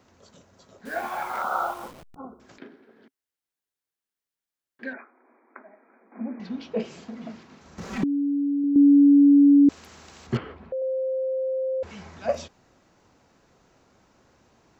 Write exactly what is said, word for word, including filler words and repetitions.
Gleich.